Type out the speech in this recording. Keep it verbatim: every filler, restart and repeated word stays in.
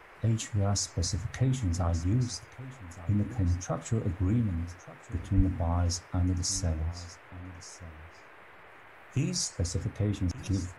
H V R specifications are used in the contractual agreement between the buyers and the sellers. These specifications give